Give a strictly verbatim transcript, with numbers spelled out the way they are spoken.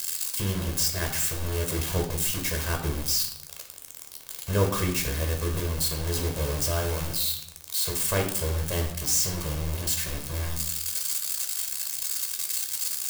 He had snatched from me every hope of future happiness. No creature had ever been so miserable as I was. So frightful an event is single in the history of man.